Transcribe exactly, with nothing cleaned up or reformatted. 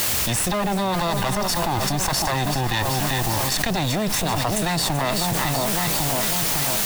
イスラエル側がガザ地区を封鎖した影響で、地区で唯一の発電所が失敗。